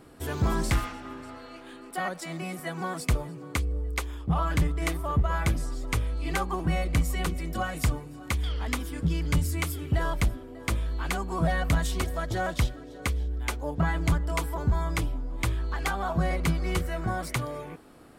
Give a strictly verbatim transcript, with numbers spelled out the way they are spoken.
The most touching is the most. Oh. All the day for Paris, you no go wear the same thing twice. Oh. And if you give me sweet sweet love, I no go ever shit for church. I go buy motor for mommy, and now I wedding is the most. Oh.